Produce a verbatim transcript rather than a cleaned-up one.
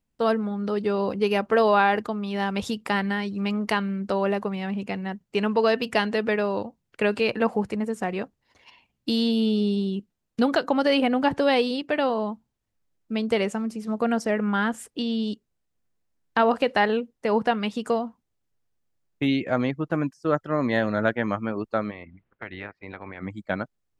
todo el mundo. Yo llegué a probar comida mexicana y me encantó la comida mexicana. Tiene un poco de picante, pero creo que lo justo y necesario. Y nunca, como te dije, nunca estuve ahí, pero me interesa muchísimo conocer más. ¿Y a vos qué tal? ¿Te gusta México? Y a mí justamente su gastronomía es una de las que más me gusta, me prefería así, la comida mexicana.